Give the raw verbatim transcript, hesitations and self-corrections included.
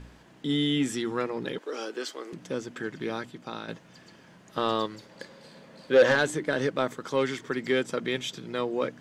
easy rental neighborhood. This one does appear to be occupied. Um, that has it got hit by foreclosures pretty good, so I'd be interested to know what